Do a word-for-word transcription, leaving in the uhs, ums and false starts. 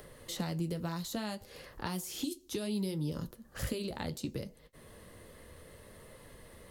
شدید وحشت از هیچ جایی نمیاد. خیلی عجیبه.